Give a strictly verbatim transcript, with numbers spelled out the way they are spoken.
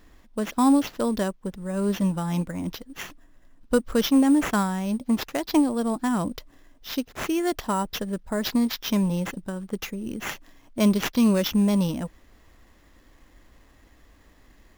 was almost filled up with rose and vine branches, but pushing them aside and stretching a little out, she could see the tops of the parsonage chimneys above the trees, and distinguish many a